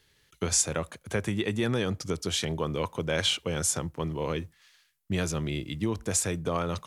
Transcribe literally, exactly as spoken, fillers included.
összerak. Tehát így egy ilyen nagyon tudatos ilyen gondolkodás olyan szempontból, hogy mi az, ami így jót tesz egy dalnak,